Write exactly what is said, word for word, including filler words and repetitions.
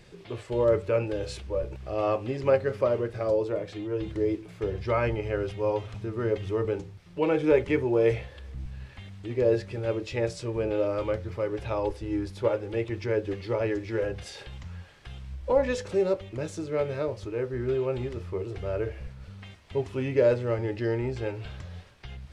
before I've done this, but um, these microfiber towels are actually really great for drying your hair as well. They're very absorbent. When I do that giveaway, you guys can have a chance to win a microfiber towel to use to either make your dreads or dry your dreads, or just clean up messes around the house. Whatever you really want to use it for, it doesn't matter. Hopefully you guys are on your journeys and